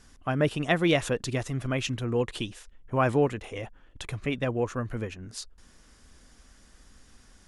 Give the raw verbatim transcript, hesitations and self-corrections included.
I am making every effort to get information to Lord Keith, who I have ordered here, to complete their water and provisions.